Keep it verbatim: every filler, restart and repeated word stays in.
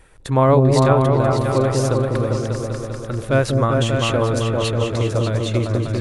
Tomorrow we start with our fullest celebrations, and the first march should show us the qualities of our achievements.